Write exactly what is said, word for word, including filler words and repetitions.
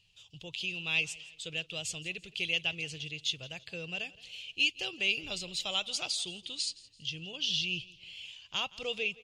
um pouquinho mais sobre a atuação dele, porque ele é da mesa diretiva da Câmara. E também nós vamos falar dos assuntos de Mogi. Aproveitando